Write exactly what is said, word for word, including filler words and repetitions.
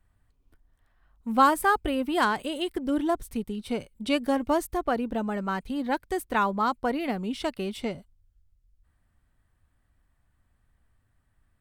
વાસા previa એ એક દુર્લભ સ્થિતિ છે જે ગર્ભસ્થ પરિભ્રમણમાંથી રક્તસ્રાવમાં પરિણમી શકે છે.